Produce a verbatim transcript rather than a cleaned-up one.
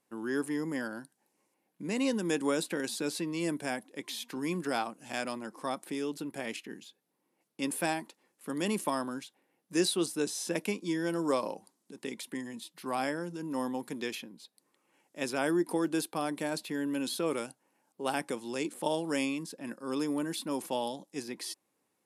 a rearview mirror, many in the Midwest are assessing the impact extreme drought had on their crop fields and pastures. In fact, for many farmers, this was the second year in a row that they experienced drier than normal conditions. As I record this podcast here in Minnesota, lack of late fall rains and early winter snowfall is extending.